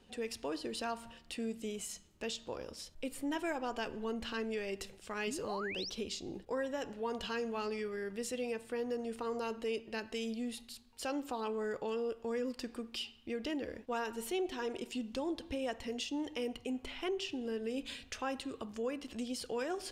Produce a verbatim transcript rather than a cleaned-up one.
to expose yourself to these fish boils. It's never about that one time you ate fries on vacation, or that one time while you were visiting a friend and you found out they, that they used sunflower oil, oil to cook your dinner. While at the same time, if you don't pay attention and intentionally try to avoid these oils,